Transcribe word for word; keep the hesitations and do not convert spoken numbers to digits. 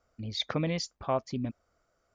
and his Communist Party membership.